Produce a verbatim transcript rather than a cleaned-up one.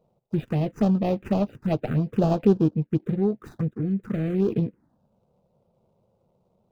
Die Staatsanwaltschaft hat Anklage wegen Betrugs und Untreue in